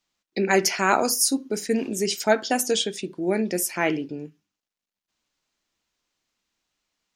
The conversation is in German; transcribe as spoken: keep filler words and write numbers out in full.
Im Altarauszug befinden sich vollplastische Figuren des hl.